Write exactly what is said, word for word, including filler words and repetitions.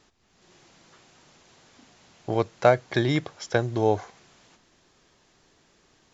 вот так клип standoff